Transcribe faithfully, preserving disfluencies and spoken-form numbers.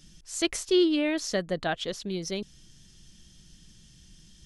Sixty years, said the Duchess, musing.